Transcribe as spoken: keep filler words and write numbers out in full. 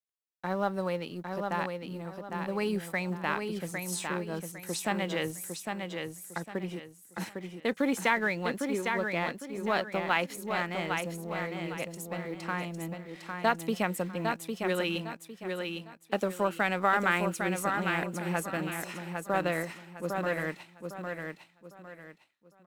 I love the way that you put I love that, the way that you know, put that, the way you framed that, the way you framed that, those percentages, percentages are pretty, are pretty, they're pretty staggering once you look at what the lifespan is and where you get to spend your time, and that's become something that's really, really at the forefront of our minds. Recently, my husband's brother was murdered, was murdered, was murdered, was murdered.